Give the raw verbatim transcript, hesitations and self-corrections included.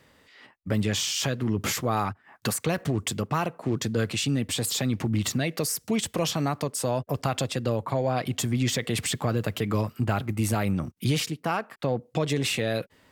będziesz szedł lub szła do sklepu, czy do parku, czy do jakiejś innej przestrzeni publicznej, to spójrz proszę na to, co otacza cię dookoła i czy widzisz jakieś przykłady takiego dark designu. Jeśli tak, to podziel się